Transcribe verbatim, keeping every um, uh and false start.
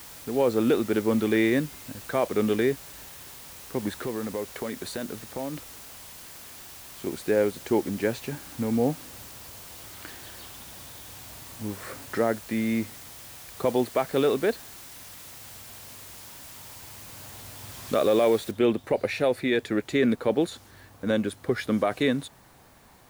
There was a little bit of underlaying, carpet underlay, probably is covering about twenty percent of the pond. So it was there as a token gesture, no more. We've dragged the cobbles back a little bit. That'll allow us to build a proper shelf here to retain the cobbles and then just push them back in.